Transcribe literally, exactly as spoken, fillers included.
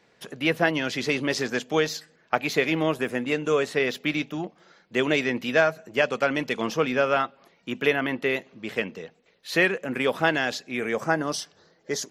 Diez años y seis meses después, aquí seguimos defendiendo ese espíritu de una identidad ya totalmente consolidada y plenamente vigente. Ser riojanas y riojanos es